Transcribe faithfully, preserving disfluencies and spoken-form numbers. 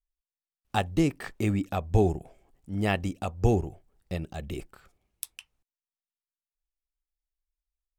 Adek ewi aboro nyadi aboro en adek.